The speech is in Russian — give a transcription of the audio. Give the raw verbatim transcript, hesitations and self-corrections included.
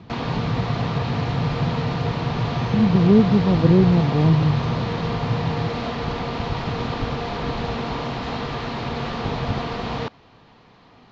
Медведи во время гона.